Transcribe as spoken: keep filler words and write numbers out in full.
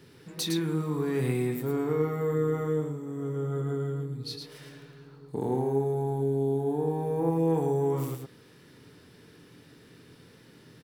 to a verse over.